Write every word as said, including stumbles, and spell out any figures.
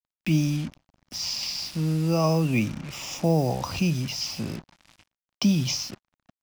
be sorry for his death.